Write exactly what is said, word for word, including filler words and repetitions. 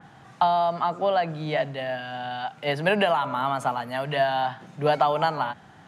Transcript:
Um, aku lagi ada, ya sebenarnya udah lama masalahnya, udah dua tahunan lah.